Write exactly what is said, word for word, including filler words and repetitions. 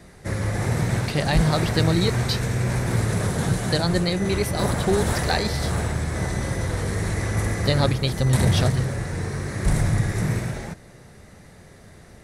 Okay, einen habe ich demoliert. Der andere neben mir ist auch tot gleich. Den habe ich nicht demoliert, schade.